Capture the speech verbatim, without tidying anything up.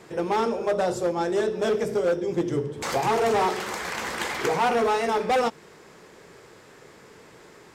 dhammaan ummadda Soomaaliyeed meel kasta oo adduunka joogto waxaan rabaa waxaan rabaa inaan ballan